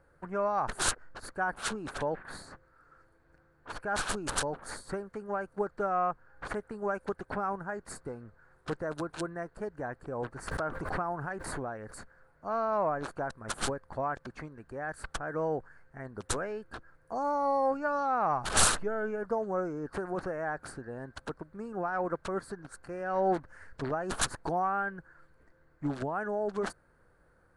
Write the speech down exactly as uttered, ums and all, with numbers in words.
You're off. Scot-free, folks. Scot-free, folks. Same thing like with the same thing like with the Crown Heights thing. With that, with, when that kid got killed, the, the Crown Heights riots. Oh, I just got my foot caught between the gas pedal and the brake. Oh, yeah, you're, you're, don't worry, it, it was an accident. But the, meanwhile, the person is killed, the life is gone. You run over